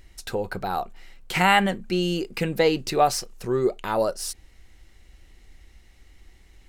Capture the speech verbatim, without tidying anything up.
talk about can be conveyed to us through our